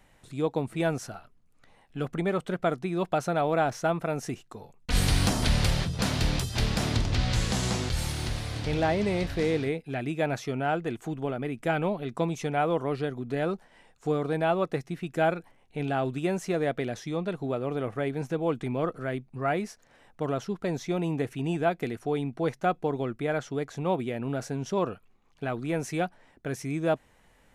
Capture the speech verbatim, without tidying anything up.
dio confianza. Los primeros tres partidos pasan ahora a San Francisco. En la N F L, la Liga Nacional del Fútbol Americano, el comisionado Roger Goodell fue ordenado a testificar en la audiencia de apelación del jugador de los Ravens de Baltimore, Ray Rice, por la suspensión indefinida que le fue impuesta por golpear a su exnovia en un ascensor. La audiencia, presidida